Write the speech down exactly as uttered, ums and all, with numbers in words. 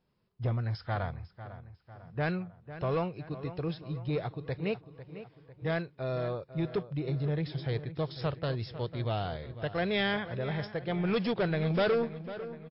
zaman yang sekarang. Dan tolong ikuti terus I G Aku Teknik dan uh, YouTube di Engineering Society Talk serta di Spotify. Tagline-nya adalah hashtag yang menuju kandang yang baru.